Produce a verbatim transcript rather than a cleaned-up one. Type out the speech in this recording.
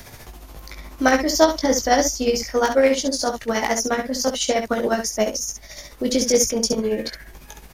Microsoft has first used collaboration software as Microsoft SharePoint Workspace, which is discontinued.